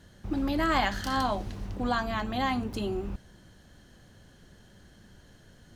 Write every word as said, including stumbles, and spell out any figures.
มันไม่ได้อะข้าวกูลางานไม่ได้จริงๆ